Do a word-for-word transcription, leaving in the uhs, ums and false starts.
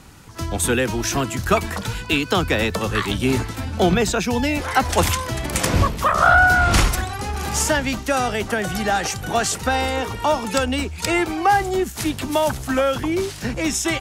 On se lève au chant du coq et tant qu'à être réveillé, on met sa journée à profit. Saint-Victor est un village prospère, ordonné et magnifiquement fleuri. Et c'est